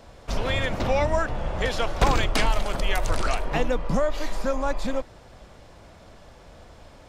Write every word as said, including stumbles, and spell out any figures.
Leaning forward, his opponent got him with the uppercut. And the perfect selection of